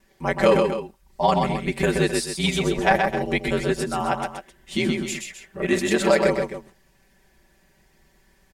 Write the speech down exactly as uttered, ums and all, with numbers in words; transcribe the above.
my coat on me because it's easily packable, because it's not huge. It is just like a